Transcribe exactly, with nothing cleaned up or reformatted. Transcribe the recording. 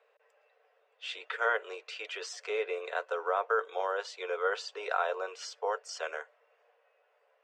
She currently teaches skating at the Robert Morris University Island Sports Center.